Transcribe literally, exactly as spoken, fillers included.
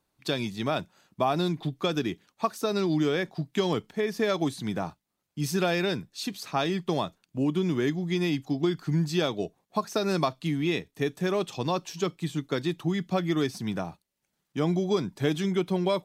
입장이지만 많은 국가들이 확산을 우려해 국경을 폐쇄하고 있습니다. 이스라엘은 십사 일 동안 모든 외국인의 입국을 금지하고 확산을 막기 위해 대테러 전화 추적 기술까지 도입하기로 했습니다. 영국은 대중교통과